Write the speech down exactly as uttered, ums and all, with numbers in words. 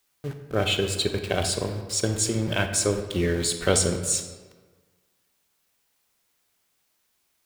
Rushes to the castle, sensing Axel Gear's presence.